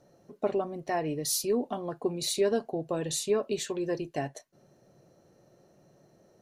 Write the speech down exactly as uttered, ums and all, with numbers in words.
Parlamentari de C I U en la Comissió de Cooperació i Solidaritat.